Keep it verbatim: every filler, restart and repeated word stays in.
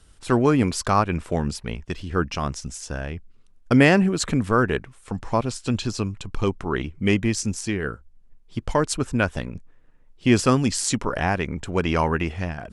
Sir William Scott informs me that he heard Johnson say, "A man who is converted from Protestantism to popery may be sincere. He parts with nothing. He is only superadding to what he already had."